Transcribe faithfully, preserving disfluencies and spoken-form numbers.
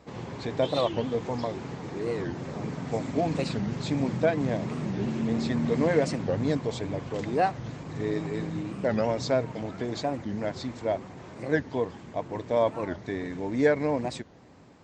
Se está trabajando de forma eh, conjunta, simultánea, en ciento nueve asentamientos en la actualidad. El, el plan Avanzar, como ustedes saben, tiene una cifra récord aportada por este gobierno nacional.